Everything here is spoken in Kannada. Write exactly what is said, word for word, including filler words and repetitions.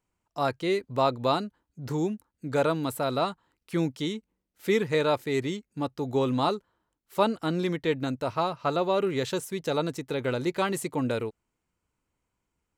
ಆಕೆ ಬಾಗ್ಬಾನ್, ಧೂಮ್, ಗರಂ ಮಸಾಲಾ, ಕ್ಯೂಂ ಕಿ, ಫಿರ್ ಹೇರಾ ಫೇರಿ ಮತ್ತು ಗೋಲ್ಮಾಲ್, ಫನ್ ಅನ್ಲಿಮಿಟೆಡ್ನಂತಹ ಹಲವಾರು ಯಶಸ್ವಿ ಚಲನಚಿತ್ರಗಳಲ್ಲಿ ಕಾಣಿಸಿಕೊಂಡರು.